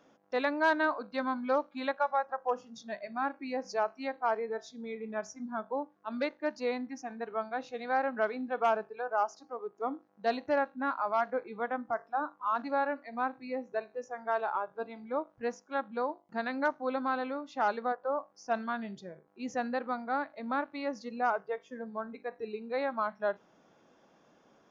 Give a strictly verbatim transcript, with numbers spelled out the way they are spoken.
తెలంగాణ ఉద్యమంలో కీలక పాత్ర పోషించిన ఎంఆర్పీఎస్ జాతీయ కార్యదర్శి మేడి నరసింహకు అంబేద్కర్ జయంతి సందర్భంగా శనివారం రవీంద్ర భారతిలో రాష్ట్ర ప్రభుత్వం దళిత రత్న అవార్డు ఇవ్వడం పట్ల ఆదివారం ఎంఆర్పీఎస్ దళిత సంఘాల ఆధ్వర్యంలో ప్రెస్ క్లబ్ లో ఘనంగా పూలమాలలు శాలువాతో సన్మానించారు. ఈ సందర్భంగా ఎంఆర్పీఎస్ జిల్లా అధ్యక్షుడు మొండికత్తి లింగయ్య మాట్లాడుతూ